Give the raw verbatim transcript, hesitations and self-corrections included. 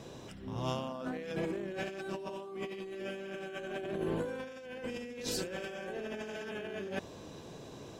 Adere Domine miserere